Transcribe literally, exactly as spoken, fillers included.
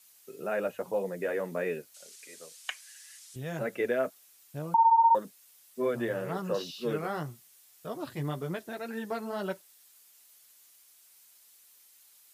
לילה שחור מגיע יום בהיר, אז כאילו, suck it up, good, yeah, it's all good. טוב אחי, מה באמת נראה לי דיברנו על